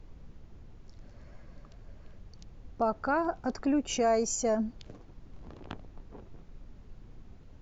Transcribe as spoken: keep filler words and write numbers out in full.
пока отключайся